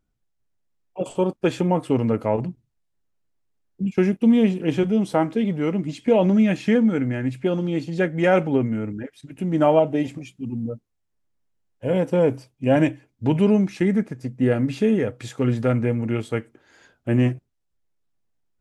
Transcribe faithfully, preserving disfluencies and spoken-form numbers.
Ondan sonra taşınmak zorunda kaldım. Şimdi çocukluğumu yaş- yaşadığım semte gidiyorum. Hiçbir anımı yaşayamıyorum yani. Hiçbir anımı yaşayacak bir yer bulamıyorum. Hepsi, bütün binalar değişmiş durumda. Evet, evet. Yani bu durum şeyi de tetikleyen bir şey ya. Psikolojiden dem vuruyorsak. Hani